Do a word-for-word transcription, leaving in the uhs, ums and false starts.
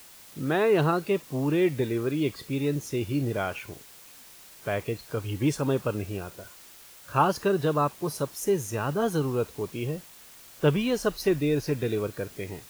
मैं यहाँ के पूरे डिलीवरी एक्सपीरियंस से ही निराश हूँ। पैकेज कभी भी समय पर नहीं आता, खासकर जब आपको सबसे ज्यादा जरूरत होती है, तभी ये सबसे देर से डिलीवर करते हैं।